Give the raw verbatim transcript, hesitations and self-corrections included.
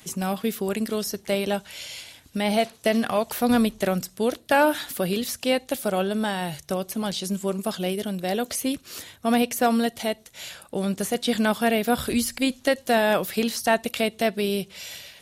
Nach wie vor in grossen Teilen. Man hat dann angefangen mit Transporten von Hilfsgütern, vor allem äh, damals war es eine Form von Kleider und Velo, die man gesammelt hat. Und das hat sich nachher einfach ausgeweitet äh, auf Hilfstätigkeiten bei